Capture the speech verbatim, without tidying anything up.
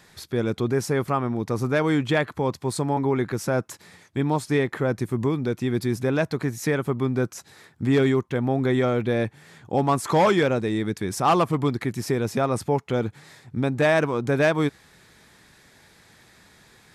spelet, och det ser jag fram emot. Alltså det var ju jackpot på så många olika sätt. Vi måste ge cred till förbundet givetvis. Det är lätt att kritisera förbundet. Vi har gjort det, många gör det, och man ska göra det givetvis. Alla förbund kritiseras i alla sporter, men där, det där var ju